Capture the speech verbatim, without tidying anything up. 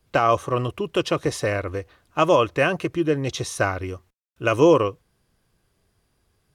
offrono tutto ciò che serve, a volte anche più del necessario. Lavoro,